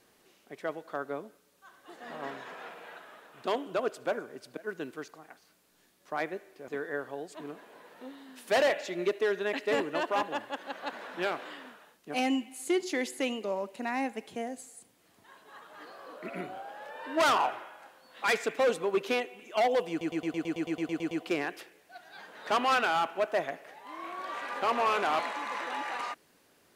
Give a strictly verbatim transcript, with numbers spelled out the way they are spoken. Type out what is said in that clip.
I travel cargo. Um, don't, no, it's better. It's better than first class. Private, uh, there are air holes, you know. FedEx, you can get there the next day with no problem. Yeah. Yep. And since you're single, can I have a kiss? Well, I suppose, but we can't, all of you, you, you, you, you, you, you, you can't. Come on up, what the heck? Come on up.